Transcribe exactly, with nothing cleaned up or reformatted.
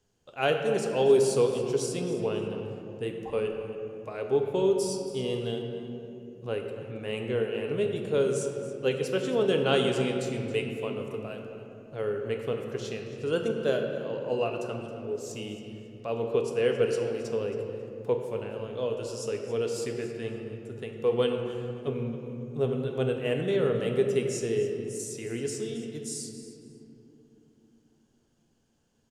I think it's always so interesting when they put Bible quotes in like manga or anime because, like, especially when they're not using it to make fun of the Bible or make fun of Christianity. Because I think that a, a lot of times we'll see Bible quotes there, but it's only to like poke fun at, like, oh, this is like what a stupid thing to think. But when um, when an anime or a manga takes it seriously, it's